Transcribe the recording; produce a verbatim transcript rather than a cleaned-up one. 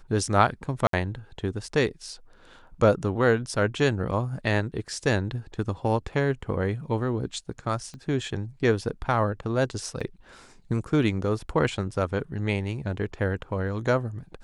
It is not confined to the states, but the words are general and extend to the whole territory over which the Constitution gives it power to legislate, including those portions of it remaining under territorial government.